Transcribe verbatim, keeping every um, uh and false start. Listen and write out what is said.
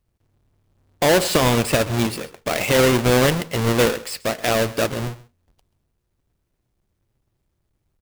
All songs have music by Harry Warren and lyrics by Al Dubin.